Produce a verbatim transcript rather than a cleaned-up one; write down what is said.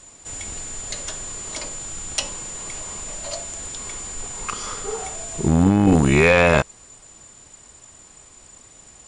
Ooh, yeah.